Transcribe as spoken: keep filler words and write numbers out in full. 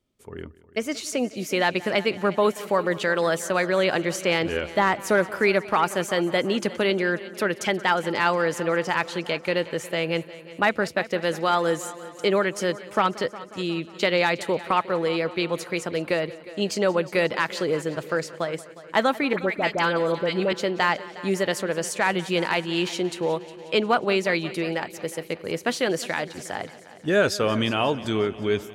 for you. It's interesting you say that because I think we're both former journalists, so I really understand yeah. that sort of creative process and that need to put in your sort of ten thousand hours in order to actually get good at this thing. And my perspective as well is in order to prompt the Gen A I tool properly or be able to create something good, you need to know what good actually is in the first place. I'd love for you to break that down a little bit. You mentioned that you use it as sort of a strategy and ideation tool. In what ways are you doing that specifically, especially on the strategy side? Yeah, so I mean, I'll do it with